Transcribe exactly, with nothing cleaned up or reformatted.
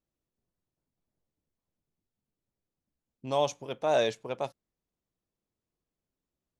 Non, je pourrais pas, je pourrais pas.